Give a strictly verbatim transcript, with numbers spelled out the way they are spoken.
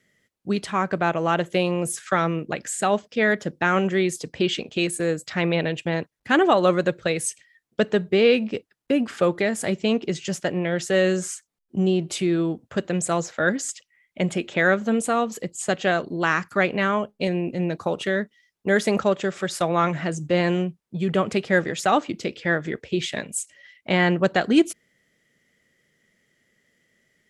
We talk about a lot of things from like self-care to boundaries to patient cases, time management, kind of all over the place. But the big, big focus, I think, is just that nurses need to put themselves first and take care of themselves. It's such a lack right now in, in the culture. Nursing culture for so long has been, you don't take care of yourself, you take care of your patients. And what that leads